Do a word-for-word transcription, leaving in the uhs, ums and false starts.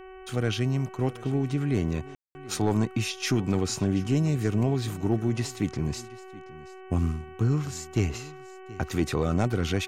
с выражением кроткого удивления, словно из чудного сновидения вернулась в грубую действительность. «Он был здесь?» — ответила она дрожащим